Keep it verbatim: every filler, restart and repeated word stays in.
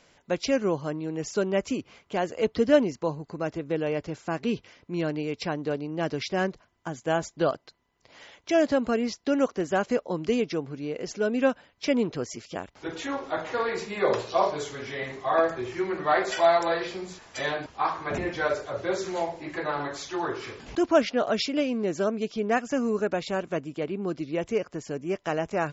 و چه روحانیون سنتی که از ابتدا نیز با حکومت ولایت فقیه میانه چندانی نداشتند از دست داد. جاناتان پاریس دو نقطه ضعف عمده جمهوری اسلامی را چنین توصیف کرد: The two Achilles heels of this regime are the human rights violations and Ahmadinejad's abysmal economic stewardship. دو پاشنه آشیل این نظام، یکی نقض حقوق بشر و دیگری مدیریت اقتصادی غلط